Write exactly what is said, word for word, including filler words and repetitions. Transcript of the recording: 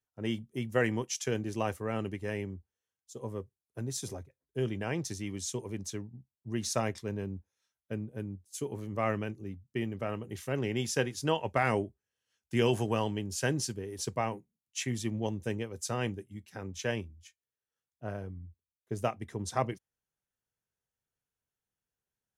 And he, he very much turned his life around and became sort of a, and this is like early nineties, he was sort of into recycling and, and, and sort of environmentally, being environmentally friendly. And he said, it's not about the overwhelming sense of it. It's about choosing one thing at a time that you can change. Um, because that becomes habit.